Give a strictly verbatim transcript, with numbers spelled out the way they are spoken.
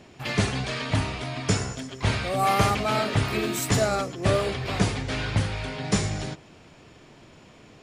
Lama Easter Road.